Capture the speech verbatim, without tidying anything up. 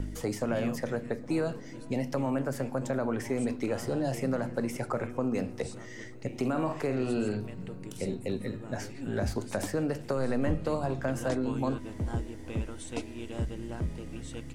Se hizo la denuncia respectiva y en estos momentos se encuentra la Policía de Investigaciones haciendo las pericias correspondientes. Estimamos que el, el, el, el, la, la sustracción de estos elementos alcanza el monto.